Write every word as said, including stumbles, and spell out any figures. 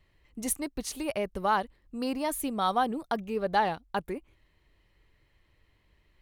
ਜਿਸ ਨੇ ਪਿਛਲੇ ਐਤਵਾਰ ਮੇਰੀਆਂ ਸੀਮਾਵਾਂ ਨੂੰ ਅੱਗੇ ਵਧਾਇਆ ਅਤੇ